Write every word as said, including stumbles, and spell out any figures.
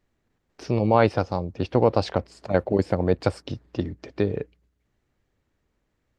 角舞沙さんって人が確か蔦谷好位さんがめっちゃ好きって言ってて、